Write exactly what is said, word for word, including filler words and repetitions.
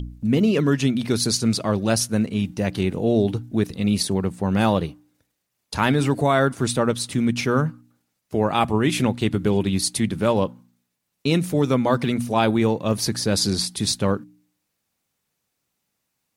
Many emerging ecosystems are less than a decade old with any sort of formality. Time is required for startups to mature, for operational capabilities to develop, and for the marketing flywheel of successes to start.